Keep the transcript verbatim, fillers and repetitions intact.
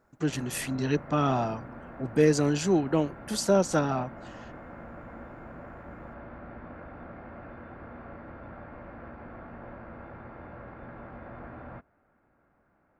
que je ne finirai pas obèse un jour. Donc, tout ça, ça...